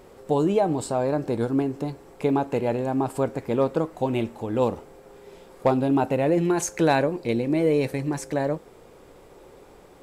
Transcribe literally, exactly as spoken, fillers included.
Podíamos saber anteriormente qué material era más fuerte que el otro con el color. Cuando el material es más claro, el M D F es más claro,